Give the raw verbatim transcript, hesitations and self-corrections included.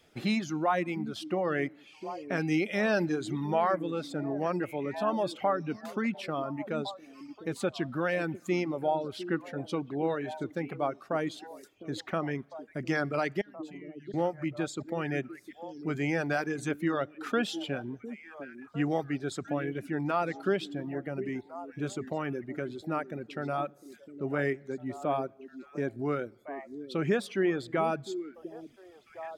He's writing the story, and the end is marvelous and wonderful. It's almost hard to preach on because it's such a grand theme of all of Scripture and so glorious to think about Christ is coming again. But I guarantee you, you won't be disappointed with the end. That is, if you're a Christian, you won't be disappointed. If you're not a Christian, you're going to be disappointed because it's not going to turn out the way that you thought it would. So history is God's